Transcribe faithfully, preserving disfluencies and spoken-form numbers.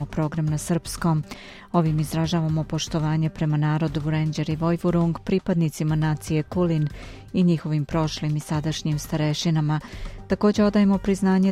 program na srpskom. Ovim izražavamo poštovanje prema narodu Vrenđer i Vojvurung, pripadnicima nacije Kulin i njihovim prošlim i sadašnjim starešinama. Također odajemo priznanje